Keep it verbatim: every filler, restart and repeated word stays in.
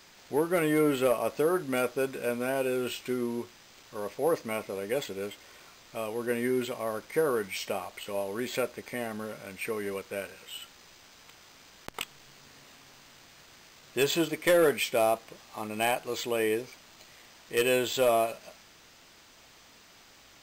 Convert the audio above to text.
We're going to use a, a third method, and that is to, or a fourth method, I guess it is. Uh, we're going to use our carriage stop. So I'll reset the camera and show you what that is. This is the carriage stop on an Atlas lathe. It is uh,